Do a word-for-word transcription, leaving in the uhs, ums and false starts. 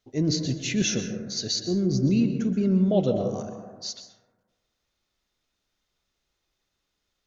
Institutional systems need to be modernized.